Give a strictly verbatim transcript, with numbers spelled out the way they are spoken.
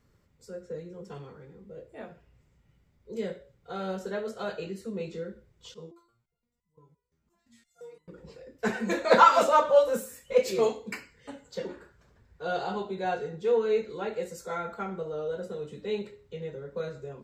So like I said, he's on timeout right now, but yeah. Yeah. Uh, so that was uh eighty-two Major choke. How was I supposed to say choke? Choke. Uh, I hope you guys enjoyed. Like and subscribe. Comment below. Let us know what you think. Any other requests, down